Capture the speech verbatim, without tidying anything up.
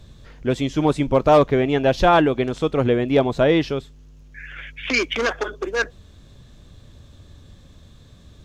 los insumos importados que venían de allá, lo que nosotros le vendíamos a ellos. Sí, China fue el primer